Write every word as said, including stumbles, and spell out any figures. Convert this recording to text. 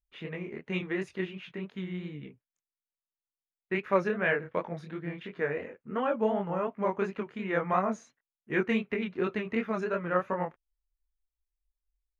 gente nem, tem vezes que a gente tem que tem que fazer merda pra conseguir o que a gente quer. É, não é bom, não é uma coisa que eu queria, mas eu tentei, eu tentei fazer da melhor forma